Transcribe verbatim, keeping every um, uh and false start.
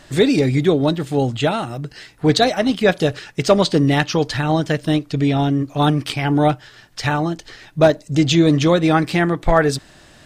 video. You do a wonderful job, which I, I think you have to, it's almost a natural talent, I think, to be on, on camera talent. But did you enjoy the on camera part as